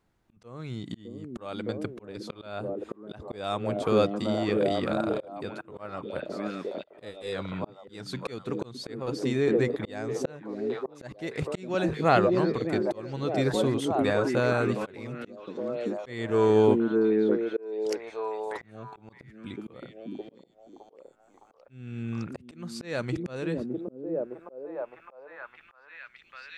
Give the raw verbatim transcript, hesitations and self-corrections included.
montón y, y probablemente por eso la- las cuidaba mucho a ti y a, y a tu hermana, pues. Eh, em, pienso que otro consejo así de, de crianza, o sea, es que, es que igual es raro, ¿no? Porque todo el mundo tiene su, su crianza diferente, pero, ¿cómo, cómo te explico? A ver. Mm, es que no sé, a mis padres